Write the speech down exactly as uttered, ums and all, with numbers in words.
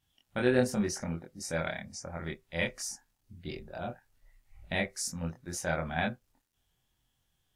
Och det är den som vi ska multiplicera in. Så har vi x, b där. X multiplicerar med